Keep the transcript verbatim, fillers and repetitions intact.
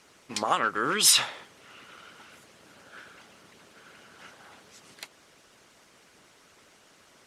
monitors.